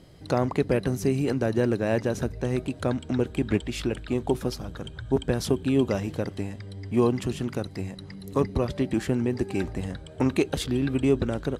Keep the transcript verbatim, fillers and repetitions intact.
काम के पैटर्न से ही अंदाज़ा लगाया जा सकता है कि कम उम्र की ब्रिटिश लड़कियों को फंसाकर वो पैसों की उगाही करते हैं, यौन शोषण करते हैं और प्रोस्टिट्यूशन में धकेलते हैं। उनके अश्लील वीडियो बनाकर